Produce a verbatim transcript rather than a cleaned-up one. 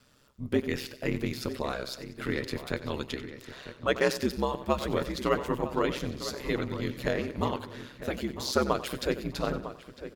biggest A V suppliers in creative technology. My guest is Mark Butterworth. He's Director of Operations here in the U K. Mark, thank you so much for taking time